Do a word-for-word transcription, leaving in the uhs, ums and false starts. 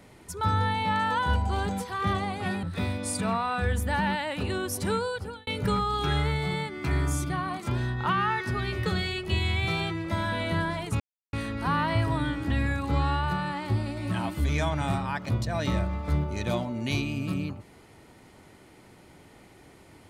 It's my appetite. Stars that used to twinkle in the skies are twinkling in my eyes. I wonder why. Now, Fiona, I can tell you, you don't need